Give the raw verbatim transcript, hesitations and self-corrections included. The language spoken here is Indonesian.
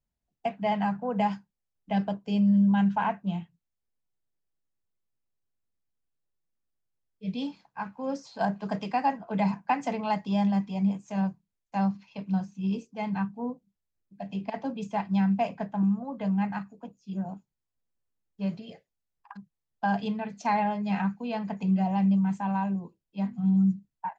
dan aku udah dapetin manfaatnya. Jadi aku suatu ketika kan udah kan sering latihan-latihan self self hypnosis, dan aku ketika tuh bisa nyampe ketemu dengan aku kecil. Jadi uh, inner child-nya aku yang ketinggalan di masa lalu, yang